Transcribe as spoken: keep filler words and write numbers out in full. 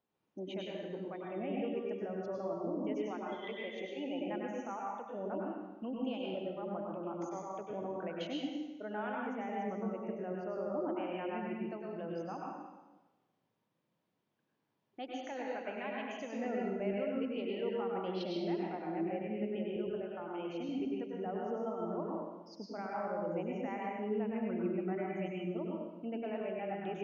இந்த ஷர்ட் வந்து புக் பண்ணிக்கோங்க. இது வித் ப்ளவுஸோட வந்து just one fifty plus shipping. இது எல்லாமே சாஃப்ட் பூனம் நூற்றி ஐம்பது ரூபா மட்டும்தான். Soft Poonam collection. ஒரு நாலஞ்சு சாரீஸ் மட்டும் வித் ப்ளவுஸோட வரும். அது எல்லாமே வித்தவுட் ப்ளவுஸ் தான். நெக்ஸ்ட் கலர் பார்த்தீங்கன்னா நெக்ஸ்ட் வந்து ஒரு மெரூன் வித் எல்லோ காம்பினேஷனில் பாருங்க. Maroon with yellow colour combination with ப்ளவுஸோட வந்துடும். சூப்பரான ஒரு டிசைன். சாரீ ஃபுல்லாமே உங்களுக்கு இந்த மாதிரி டிசைன் வந்துடும். இந்த கலர் வேணாலும் அப்படியே